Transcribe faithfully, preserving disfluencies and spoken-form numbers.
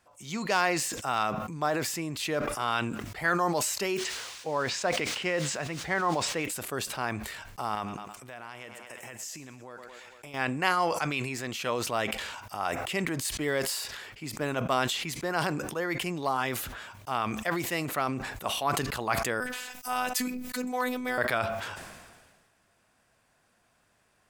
You guys uh, might have seen Chip on Paranormal State or Psychic Kids. I think Paranormal State's the first time um, that I had had seen him work. And now, I mean, he's in shows like uh, Kindred Spirits. He's been in a bunch. He's been on Larry King Live. Um, everything from The Haunted Collector uh, to Good Morning America.